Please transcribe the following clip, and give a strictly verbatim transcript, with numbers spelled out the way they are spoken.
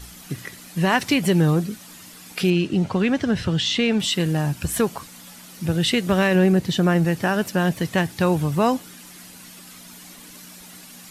ואהבתי את זה מאוד, כי אם קוראים את המפרשים של הפסוק, בראשית ברא אלוהים את השמיים ואת הארץ, והארץ הייתה תוהו ובוהו,